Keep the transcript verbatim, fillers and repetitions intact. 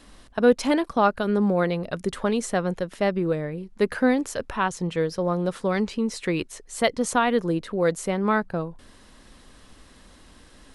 About ten o'clock on the morning of the twenty-seventh of February, the currents of passengers along the Florentine streets set decidedly towards San Marco.